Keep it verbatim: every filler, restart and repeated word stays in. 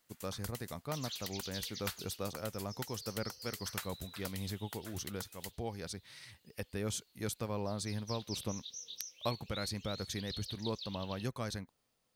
vaikuttaa siihen ratikan kannattavuuteen, ja sitten jos taas ajatellaan koko sitä ver- verkostokaupunkia, mihin se koko uusi yleiskaava pohjasi, että jos, jos tavallaan siihen valtuuston alkuperäisiin päätöksiin ei pysty luottamaan, vaan jokaisen